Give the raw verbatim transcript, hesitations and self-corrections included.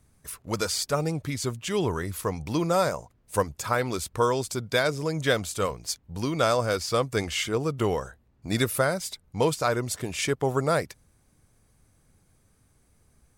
With a stunning piece of jewelry from Blue Nile. From timeless pearls to dazzling gemstones, Blue Nile has something she'll adore. Need it fast? Most items can ship overnight.